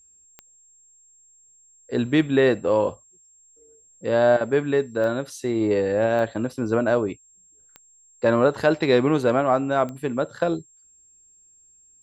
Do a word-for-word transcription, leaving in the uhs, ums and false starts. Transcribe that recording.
البي بليد، اه. يا بي بليد ده نفسي، يا كان نفسي من زمان قوي. كان ولاد خالتي جايبينه زمان وقعدنا نلعب بيه في المدخل.